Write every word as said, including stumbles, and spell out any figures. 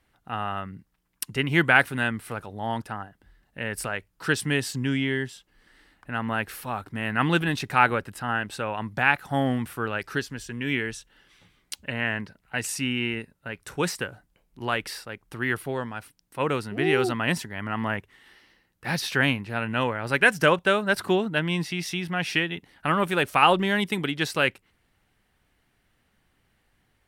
Um, didn't hear back from them for like a long time. It's like Christmas, New Year's, and I'm like, fuck, man. I'm living in Chicago at the time, so I'm back home for like Christmas and New Year's, and I see like Twista likes like three or four of my photos and videos Ooh. on my Instagram, and I'm like, that's strange out of nowhere. I was like, that's dope though. That's cool. That means he sees my shit. I don't know if he like followed me or anything, but he just like